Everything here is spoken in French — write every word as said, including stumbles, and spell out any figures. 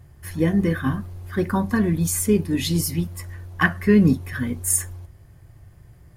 Fiandera fréquenta le lycée de jésuites à Königgrätz.